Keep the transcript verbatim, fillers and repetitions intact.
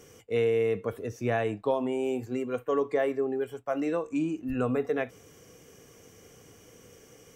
eh, pues si hay cómics, libros, todo lo que hay de universo expandido y lo meten aquí